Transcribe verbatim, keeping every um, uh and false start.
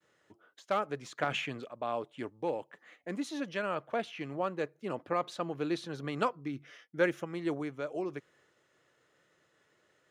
start the discussions about your book. And this is a general question, one that, you know, perhaps some of the listeners may not be very familiar with uh, all of the